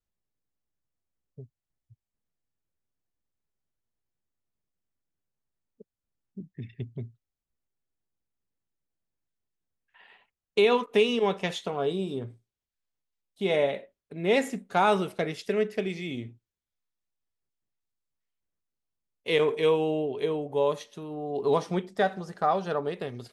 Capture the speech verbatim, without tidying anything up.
Eu tenho uma questão aí que é, nesse caso, eu ficaria extremamente feliz de ir. Eu, eu, eu gosto, eu gosto muito de teatro musical, geralmente, né?